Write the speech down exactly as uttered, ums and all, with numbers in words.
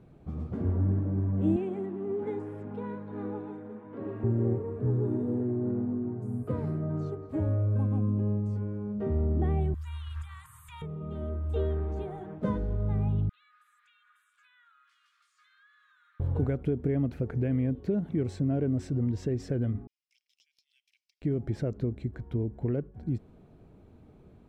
Когато я приемат в академията, Йорсенар е на седемдесет и седем. Такива писателки като Колет и